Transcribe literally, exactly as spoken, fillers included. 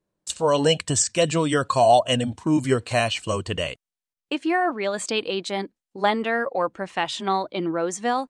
for a link to schedule your call and improve your cash flow today. If you're a real estate agent, lender, or professional in Roseville,